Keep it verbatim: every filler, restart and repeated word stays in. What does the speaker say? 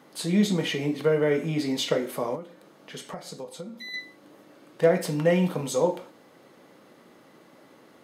To use the machine, it's very, very easy and straightforward. Just press the button, the item name comes up,